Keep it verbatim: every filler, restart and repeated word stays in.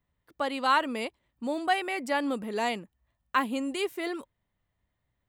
परिवारमे मुम्बईमे जन्म भेलनि आ हिन्दी फिल्म